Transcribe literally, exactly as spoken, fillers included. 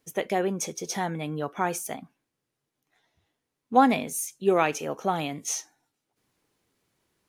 that go into determining your pricing. One is your ideal client.